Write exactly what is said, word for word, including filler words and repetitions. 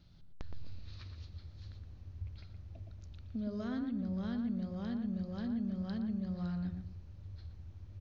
милана милана милана милана милана милана